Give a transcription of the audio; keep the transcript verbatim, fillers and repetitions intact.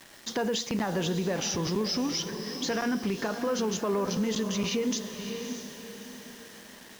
estar destinades a diversos usos, seran aplicables els valors més exigents